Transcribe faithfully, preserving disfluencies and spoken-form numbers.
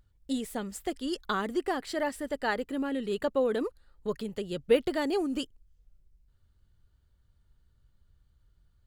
ఈ సంస్థకి ఆర్థిక అక్షరాస్యత కార్యక్రమాలు లేకపోవడం ఒకింత ఎబ్బెట్టుగానే ఉంది.